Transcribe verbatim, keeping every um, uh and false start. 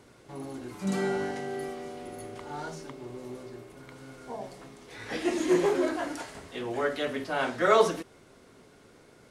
It will work every time. Girls, if